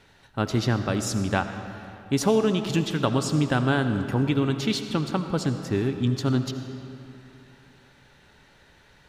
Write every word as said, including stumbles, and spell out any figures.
어, 제시한 바 있습니다. 이 서울은 이 기준치를 넘었습니다만 경기도는 칠십 점 삼 퍼센트, 인천은